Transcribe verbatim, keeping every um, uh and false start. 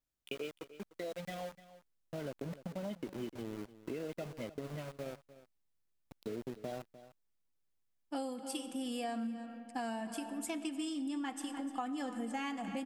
em chơi với nhau nên là cũng không có nói chuyện gì nhiều, chỉ ở trong nhà chơi với nhau thôi. Chị thì sao? Ừ, chị thì um, ờ, chị cũng xem tivi nhưng mà chị cũng có nhiều thời gian ở bên